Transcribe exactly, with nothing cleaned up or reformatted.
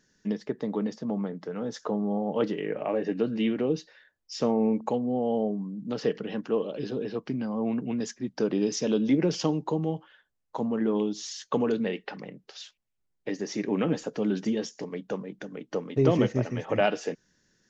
que tengo en este momento, ¿no? Es como, oye, a veces los libros son como, no sé, por ejemplo, eso, eso opinaba un, un escritor y decía, los libros son como, como los, como los medicamentos. Es decir, uno no está todos los días, tome y tome y tome y tome y Sí, sí, tome sí, para sí, sí. mejorarse.